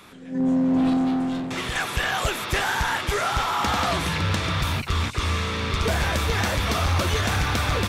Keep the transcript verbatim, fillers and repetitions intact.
Philistine rules. This is for you.